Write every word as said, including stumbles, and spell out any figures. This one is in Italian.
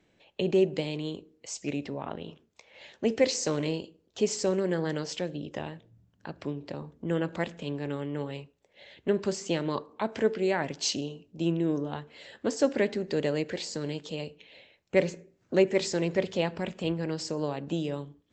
e dei beni spirituali. Le persone che sono nella nostra vita, appunto, non appartengono a noi. Non possiamo appropriarci di nulla, ma soprattutto delle persone che per le persone perché appartengono solo a Dio.